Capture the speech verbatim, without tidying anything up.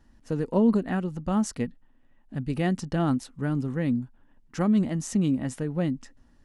So they all got out of the basket and began to dance round the ring, drumming and singing as they went.